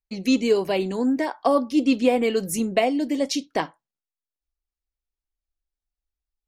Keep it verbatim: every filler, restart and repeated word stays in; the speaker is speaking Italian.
Il video va in onda, Oggy diviene lo zimbello della città.